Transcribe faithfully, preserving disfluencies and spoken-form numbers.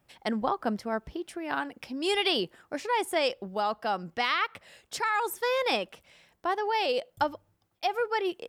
And welcome to our Patreon community. Or should I say, welcome back, Charles Vanek. By the way, of everybody,